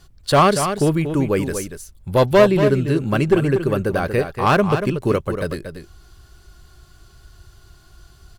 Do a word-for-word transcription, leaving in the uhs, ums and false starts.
SARS கோவி two virus வௌவாலிலிருந்து மனிதர்களுக்கு வந்ததாக ஆரம்பத்தில் கூறப்பட்டது.